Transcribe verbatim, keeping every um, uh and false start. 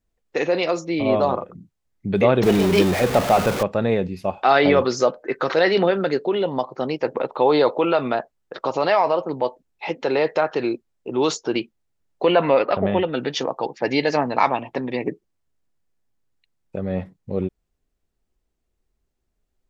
تاني قصدي اه، ظهرك. بضهري بال... التاني، بالحته بتاعت القطنيه دي، صح؟ ايوه ايوه. بالظبط، القطنيه دي مهمه جدا. كل ما قطنيتك بقت قويه، وكل ما القطنيه وعضلات البطن، الحته اللي هي بتاعت ال... الوسط دي، كل ما بقت اقوى كل تمام. ما البنش بقى قوي. فدي لازم هنلعبها، هنهتم بيها جدا. تمام.